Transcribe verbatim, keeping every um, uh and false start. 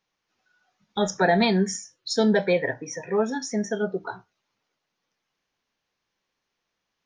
Els paraments són de pedra pissarrosa sense retocar.